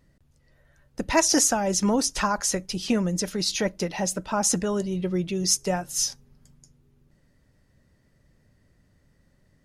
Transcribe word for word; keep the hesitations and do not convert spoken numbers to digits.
The pesticides most toxic to humans if restricted has the possibility to reduce deaths.